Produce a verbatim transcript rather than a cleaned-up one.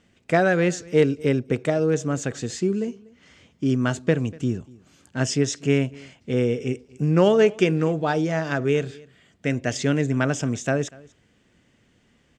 Cada vez el, el pecado es más accesible y más permitido. Así es que eh, no de que no vaya a haber tentaciones ni malas amistades.